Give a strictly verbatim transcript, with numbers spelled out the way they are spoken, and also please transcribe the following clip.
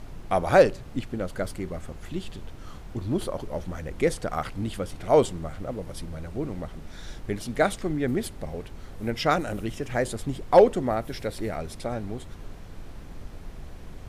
Aber halt, ich bin als Gastgeber verpflichtet und muss auch auf meine Gäste achten. Nicht, was sie draußen machen, aber was sie in meiner Wohnung machen. Wenn jetzt ein Gast von mir Mist baut und einen Schaden anrichtet, heißt das nicht automatisch, dass er alles zahlen muss.